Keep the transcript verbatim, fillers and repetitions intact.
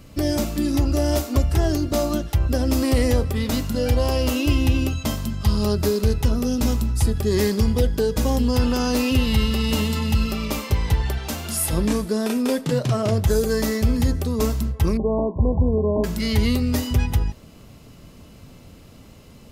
අපි හුඟක්ම කල් බව දන්නේ අපි විතරයි ආදර තවමත් සිතේ නුඹට පමණයි සමුගන්නට ආදරයෙන් හිතුවා හුඟක්ම දුර ගිහින්